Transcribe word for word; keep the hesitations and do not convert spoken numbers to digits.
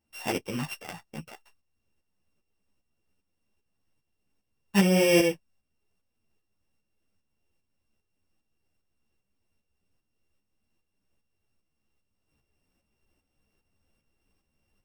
されてました。なんか、へえ、